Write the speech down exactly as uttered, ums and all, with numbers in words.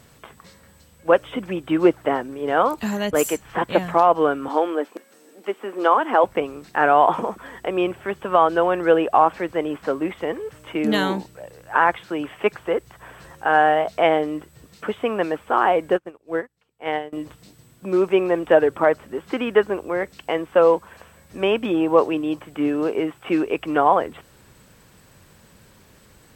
what should we do with them, you know? Oh, like, it's such yeah. a problem, homelessness. This is not helping at all. I mean, first of all, no one really offers any solutions to no. actually fix it. Uh, and pushing them aside doesn't work. And moving them to other parts of the city doesn't work. And so maybe what we need to do is to acknowledge